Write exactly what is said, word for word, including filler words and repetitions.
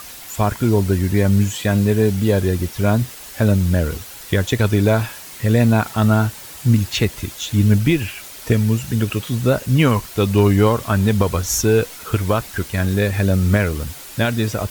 farklı yolda yürüyen müzisyenleri bir araya getiren Helen Merrill. Gerçek adıyla Helena Anna Milcetic. yirmi bir Temmuz bin dokuz yüz otuzda New York'ta doğuyor. Anne babası Hırvat kökenli Helen Merrill'ın. Neredeyse